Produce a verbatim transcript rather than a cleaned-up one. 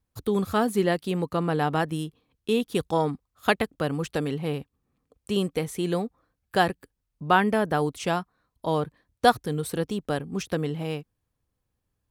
ختونخوا ضلع کی مکمل آبادی ایک ہی قوم خٹک پر مشتمل ہے تین تحصیلوں کرک، بانڈہ داؤد شاہ اور تخت نصرتی پر مشتمل ہے ۔